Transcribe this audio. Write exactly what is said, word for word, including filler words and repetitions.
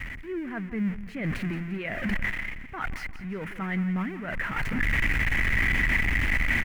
You have been gently veered, but you'll find my work hard enough.